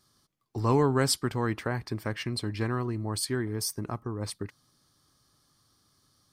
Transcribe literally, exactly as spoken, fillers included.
Lower respiratory tract infections are generally more serious than upper respiratory.